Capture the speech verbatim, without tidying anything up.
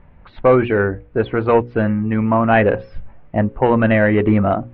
exposure, this results in pneumonitis and pulmonary edema.